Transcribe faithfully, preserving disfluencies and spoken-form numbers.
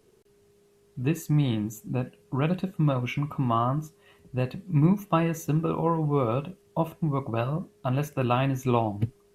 This means that relative motion commands that move by a symbol or a word often work well unless the line is long.